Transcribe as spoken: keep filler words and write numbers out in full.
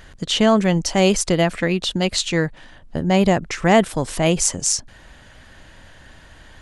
The children tasted after each mixture, but made up dreadful faces.